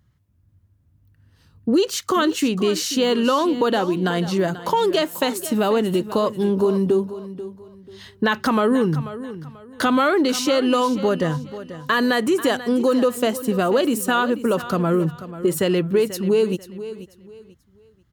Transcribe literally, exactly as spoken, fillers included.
Which country dey share long border with Nigeria con get festival wey dem dey call Ngondo? Na Cameroon. Cameroon dey share long border, and na this their Ngondo festival wey the Sawa people of Cameroon dey celebrate wey we